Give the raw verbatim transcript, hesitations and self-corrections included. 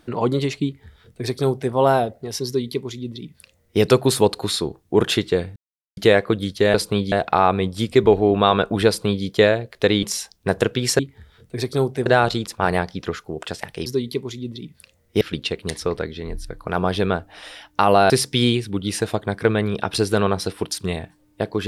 no, hodně těžký, tak řeknou, ty vole, měl jsem si to dítě pořídit dřív. Je to kus od kusu, určitě. Dítě jako dítě, úžasný dítě a my díky bohu máme úžasný dítě, který netrpí se, tak řeknou, ty dá říct, má nějaký trošku občas nějaký si to dítě pořídit dřív. Je flíček něco, takže něco jako namažeme, ale si spí, zbudí se fakt na krmení a přes den ona se furt směje. Jakože